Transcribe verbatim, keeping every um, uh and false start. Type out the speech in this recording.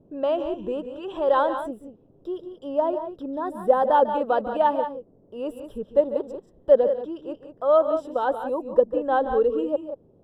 ਮੈਂ ਇਹ ਦੇਖ ਕੇ ਹੈਰਾਨ ਸੀ ਕਿ ਏ ਆਈ ਕਿੰਨਾ ਜ਼ਿਆਦਾ ਅੱਗੇ ਵਧ ਗਿਆ ਹੈ। ਇਸ ਖੇਤਰ ਵਿੱਚ ਤਰੱਕੀ ਇੱਕ ਅਵਿਸ਼ਵਾਸਯੋਗ ਗਤੀ ਨਾਲ ਹੋ ਰਹੀ ਹੈ।